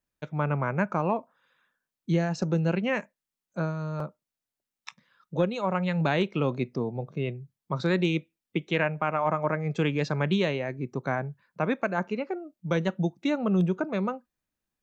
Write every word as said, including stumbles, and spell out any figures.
Ya ke mana-mana kalau, ya sebenarnya, eee, "Gua nih orang yang baik loh," gitu mungkin. Maksudnya di pikiran para orang-orang yang curiga sama dia ya gitu kan. Tapi pada akhirnya kan banyak bukti yang menunjukkan memang